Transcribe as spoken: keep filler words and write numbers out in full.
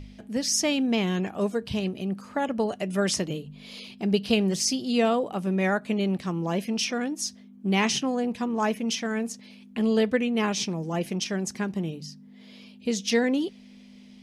This same man overcame incredible adversity and became the C E O of American Income Life Insurance, National Income Life Insurance, and Liberty National Life Insurance Companies. His journey